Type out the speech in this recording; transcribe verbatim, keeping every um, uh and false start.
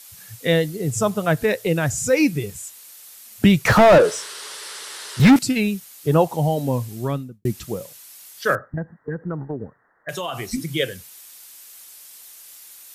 and, and something like that. And I say this because U T and Oklahoma run the Big twelve. Sure. That's, that's number one. That's obvious. It's a given.